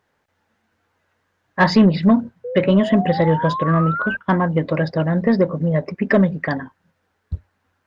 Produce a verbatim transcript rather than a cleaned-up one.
Asimismo, pequeños empresarios gastronómicos han abierto restaurantes de comida típica mexicana.